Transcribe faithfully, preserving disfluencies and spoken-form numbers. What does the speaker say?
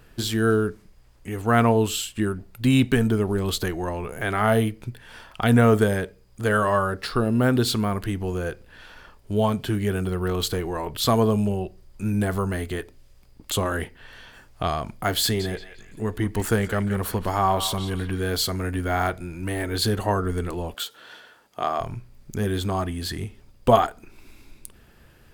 You're, you have rentals, you're deep into the real estate world. And I, I know that there are a tremendous amount of people that want to get into the real estate world. Some of them will never make it. Sorry. Um, I've seen it where people think I'm going to flip a house. I'm going to do this. I'm going to do that. And man, is it harder than it looks. Um, it is not easy, but